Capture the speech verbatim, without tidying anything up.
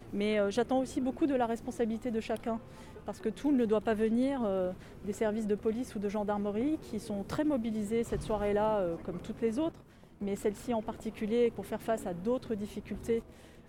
Mais euh, j'attends aussi beaucoup de la responsabilité de chacun, parce que tout ne doit pas venir euh, des services de police ou de gendarmerie qui sont très mobilisés cette soirée-là, euh, comme toutes les autres, mais celle-ci en particulier pour faire face à d'autres difficultés